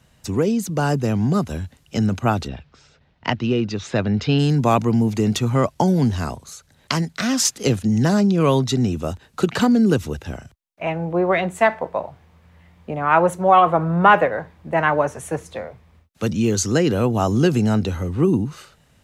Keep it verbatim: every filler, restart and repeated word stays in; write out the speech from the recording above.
raised by their mother in the projects. At the age of seventeen, Barbara moved into her own house and asked if nine-year-old Geneva could come and live with her. And we were inseparable. You know, I was more of a mother than I was a sister. But years later, while living under her roof,